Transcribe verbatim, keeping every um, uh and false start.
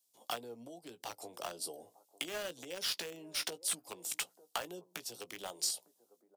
Eine Mogelpackung also. Eher Leerstellen statt Zukunft. Eine bittere Bilanz.